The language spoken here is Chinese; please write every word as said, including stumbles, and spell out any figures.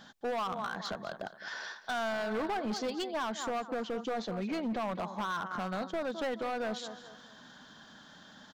旺啊什么的。呃，如果你是硬要说，比如说做什么运动的话，可能做的最多的是